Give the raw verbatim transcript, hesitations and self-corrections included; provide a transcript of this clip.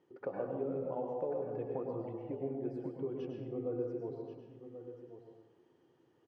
Gavier im Aufbau und der Konsolidierung des süddeutschen Liberalismus.